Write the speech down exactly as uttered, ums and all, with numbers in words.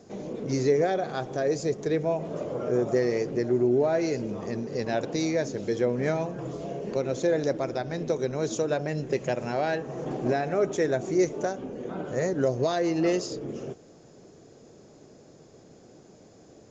y llegar hasta ese extremo de, del Uruguay en, en, en Artigas, en Bella Unión, conocer el departamento que no es solamente carnaval, la noche, la fiesta, ¿eh? los bailes.